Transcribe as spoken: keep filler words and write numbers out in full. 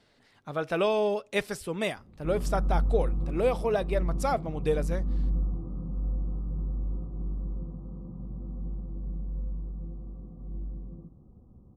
אבל אתה לא אפס או מאה, אתה לא הפסדת הכל, אתה לא יכול להגיע למצב במודל הזה.